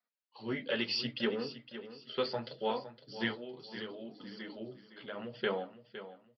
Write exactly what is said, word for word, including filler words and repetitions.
Rue Alexis Piron, soixante-trois, zéro zéro zéro, Clermont-Ferrand.